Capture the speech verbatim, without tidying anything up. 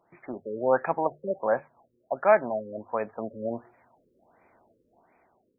people were a couple of cyclists, a gardener I employed sometimes.